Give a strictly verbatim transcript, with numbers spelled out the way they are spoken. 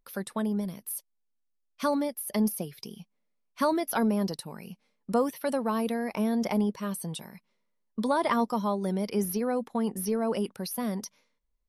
for twenty minutes. Helmets and safety. Helmets are mandatory, both for the rider and any passenger. Blood alcohol limit is zero point zero eight percent,